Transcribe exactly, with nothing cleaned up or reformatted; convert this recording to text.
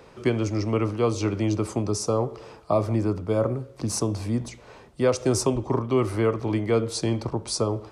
apenas nos maravilhosos jardins da Fundação, à Avenida de Berna, que lhe são devidos, e à extensão do corredor verde, ligando-se sem interrupção